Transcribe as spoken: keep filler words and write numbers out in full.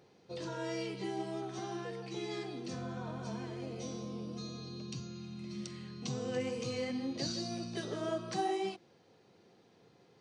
Thay được hát kiến ngài, người hiền đức tựa cây.